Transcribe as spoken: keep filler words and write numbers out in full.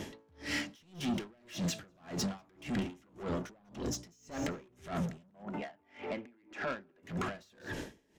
Changing directions provides an opportunity for oil droplets to separate from the ammonia and be returned to the compressor.